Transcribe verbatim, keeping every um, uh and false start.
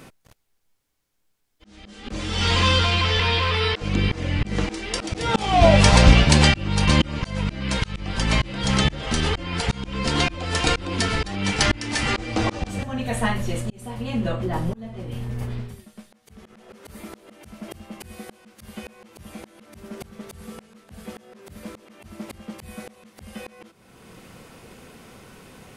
Soy Mónica Sánchez y estás viendo La Mula T V.